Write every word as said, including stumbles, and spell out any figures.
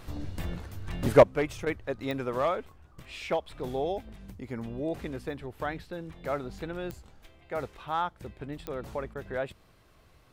You've got Beach Street at the end of the road, shops galore. You can walk into central Frankston, go to the cinemas, go to Park, the Peninsula Aquatic Recreation.